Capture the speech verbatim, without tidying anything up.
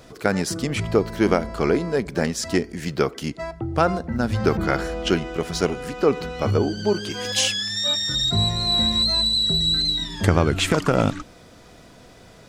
Spotkanie z kimś, kto odkrywa kolejne gdańskie widoki. Pan na widokach, czyli profesor Witold Paweł Burkiewicz. Kawałek świata